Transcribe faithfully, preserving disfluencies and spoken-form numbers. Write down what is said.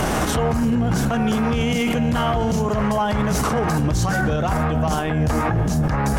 Som yn unig yn nawr ymlaen y cwm y saibr ar dy fair.